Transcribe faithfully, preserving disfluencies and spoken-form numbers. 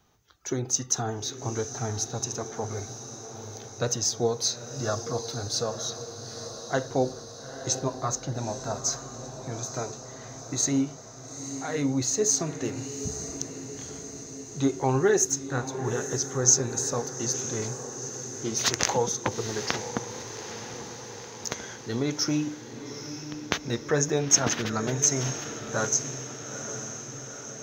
twenty times, one hundred times, that is a problem. That is what they have brought to themselves. I P O B is not asking them of that. You understand? You see, I will say something. The unrest that we are experiencing in the Southeast today is because of the military. The military, the president has been lamenting that